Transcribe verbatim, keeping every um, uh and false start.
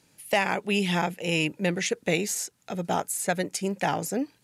that we have a membership base of about seventeen thousand.